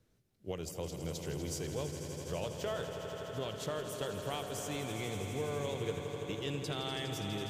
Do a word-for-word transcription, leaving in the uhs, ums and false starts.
What is Fellowship Ministry? We say, well, draw a chart. Draw a chart starting prophecy in the beginning of the world. We got the, the end times and the